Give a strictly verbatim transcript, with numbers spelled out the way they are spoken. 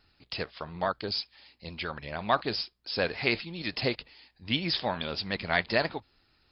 tip from Marcus in Germany. Now, Marcus said, hey, if you need to take these formulas and make an identical